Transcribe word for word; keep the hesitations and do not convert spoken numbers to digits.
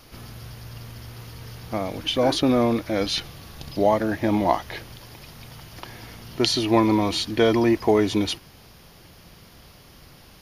uh, which is also known as water hemlock. This is one of the most deadly poisonous